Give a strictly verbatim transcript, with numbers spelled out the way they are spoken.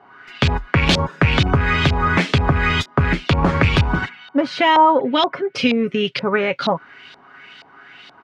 Michelle, welcome to the Career Call.